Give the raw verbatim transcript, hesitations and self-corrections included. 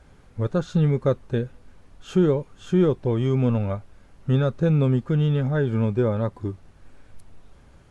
私に向かって、主よ、主よという者が皆天の御国に入るのではなく、